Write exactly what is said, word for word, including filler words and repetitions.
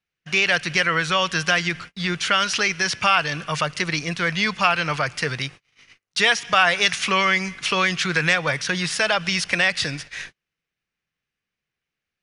data to get a result is that you, you translate this pattern of activity into a new pattern of activity just by it flowing, flowing through the network. So you set up these connections